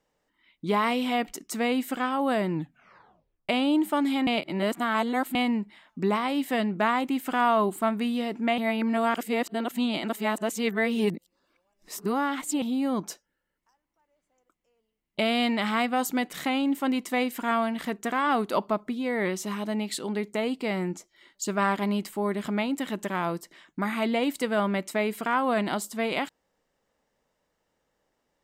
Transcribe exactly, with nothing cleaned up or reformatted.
Jij hebt twee vrouwen. Eén van hen is en blijven bij die vrouw van wie je het meer nodig heeft dan of je en of ja dat ze weer situatie hield. En hij was met geen van die twee vrouwen getrouwd op papier. Ze hadden niks ondertekend. Ze waren niet voor de gemeente getrouwd. Maar hij leefde wel met twee vrouwen als twee echt.